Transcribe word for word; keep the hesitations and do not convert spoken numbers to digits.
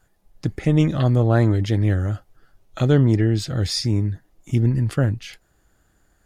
Depending on the language and era, other meters are seen, even in French.